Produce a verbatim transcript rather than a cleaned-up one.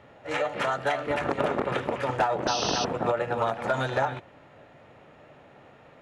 അധികം പ്രാധാന്യം കൊടുക്കുന്നുണ്ടാവും. ഫുട്ബോളിന് മാത്രമല്ല